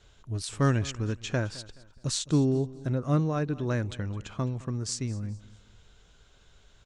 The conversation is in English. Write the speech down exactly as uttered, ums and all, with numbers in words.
was furnished with a chest, a stool, and an unlighted lantern which hung from the ceiling.